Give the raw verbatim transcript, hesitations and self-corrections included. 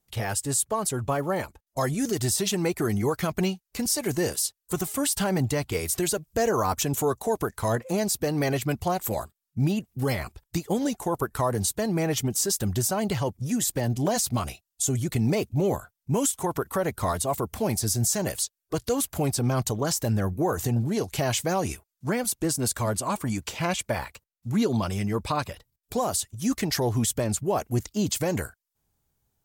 Cast is sponsored by Ramp. Are you the decision maker in your company? Consider this. For the first time in decades, there's a better option for a corporate card and spend management platform. Meet Ramp, the only corporate card and spend management system designed to help you spend less money so you can make more. Most corporate credit cards offer points as incentives, but those points amount to less than their worth in real cash value. Ramp's business cards offer you cash back, real money in your pocket. Plus, you control who spends what with each vendor.